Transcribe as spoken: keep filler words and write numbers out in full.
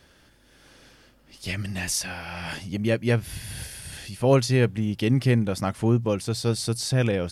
Jamen altså, jamen jeg, jeg, i forhold til at blive genkendt og snakke fodbold, så, så, så taler jeg jo